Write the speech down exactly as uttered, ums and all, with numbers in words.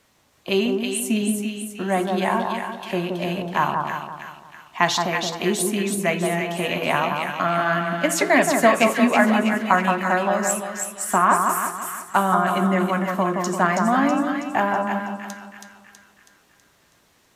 A C Regia K A L. Hashtag A C Regia K A L on Instagram. So if you are needing Arnie Carlos socks uh, in their wonderful design line, um,